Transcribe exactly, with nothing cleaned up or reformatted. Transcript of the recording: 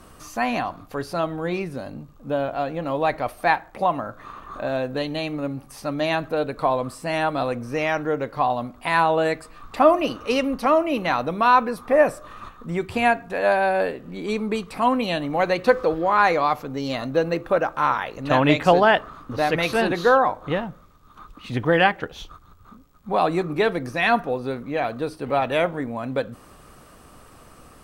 Sam, for some reason, the uh, you know, like a fat plumber. Uh, they name them Samantha to call him Sam, Alexandra to call him Alex, Tony, even Tony now. The mob is pissed. You can't uh, even be Tony anymore. They took the Y off of the end, then they put an I. And Toni Collette. It, that makes Sense. It a girl. Yeah, she's a great actress. Well, you can give examples of, yeah, just about everyone, but